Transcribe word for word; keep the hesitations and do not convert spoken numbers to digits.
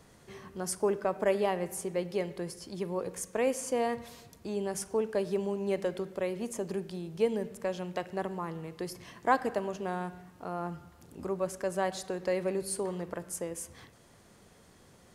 насколько проявит себя ген, то есть его экспрессия, и насколько ему не дадут проявиться другие гены, скажем так, нормальные. То есть рак — это можно, грубо сказать, что это эволюционный процесс.